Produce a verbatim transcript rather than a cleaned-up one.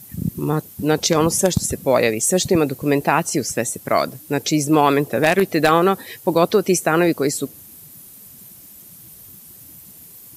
Ma, znači ono sve što se pojavi, sve što ima dokumentaciju, sve se proda. Znači iz momenta, verujte da ono, pogotovo ti stanovi koji su